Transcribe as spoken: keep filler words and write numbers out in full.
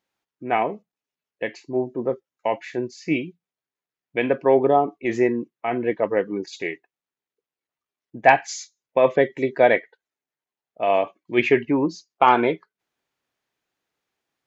Now, let's move to the option C, when the program is in unrecoverable state. That's perfectly correct. Uh, we should use panic